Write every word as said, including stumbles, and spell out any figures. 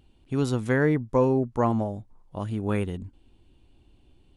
He was a very Beau Brummel while he waited.